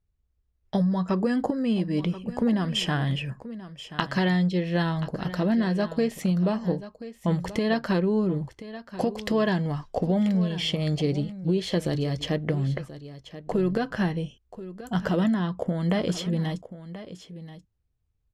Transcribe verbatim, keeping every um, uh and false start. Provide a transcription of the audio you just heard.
Omu mwaka gw'enkumi ibiri ikumi na mushanju akarangirirango akaba naza kwesimbaho omu kuteera akaruuru k'okutoranwa kuba omunyeshengyeri w'ishaza rya Kyadondo. Kuruga kare akaba nakunda ekibiina